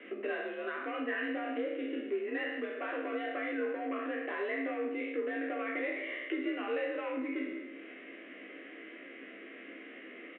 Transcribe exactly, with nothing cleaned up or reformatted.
मुद्रा योजना आपण जानि पाउथे किछि बिजनेस व्यापार करिया पई लोकन पाखरे टैलेंट होउची स्टूडेंट का पाखरे किछि नॉलेज रहउची कि